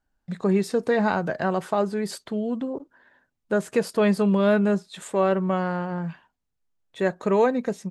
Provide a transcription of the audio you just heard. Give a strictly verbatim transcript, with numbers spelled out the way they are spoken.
Me corrija se eu estou errada. Ela faz o estudo das questões humanas de forma diacrônica,